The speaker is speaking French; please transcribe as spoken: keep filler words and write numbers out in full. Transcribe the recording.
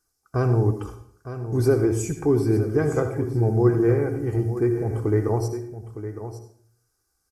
Un autre: Vous avez supposé bien gratuitement Molière irrité contre les grands